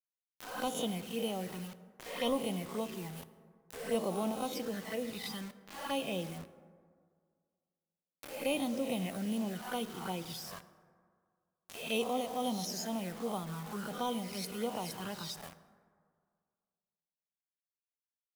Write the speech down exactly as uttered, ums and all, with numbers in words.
katsoneet ideoitani ja lukeneet blogiani joko vuonna kaksituhattayhdeksän tai eilen. Teidän tukenne on minulle kaikki kaikissa. Ei ole olemassa sanoja kuvaamaan, kuinka paljon teistä jokaista rakastan.